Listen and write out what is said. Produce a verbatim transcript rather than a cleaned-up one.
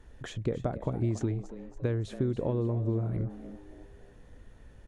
should get back quite easily. There is food all along the line.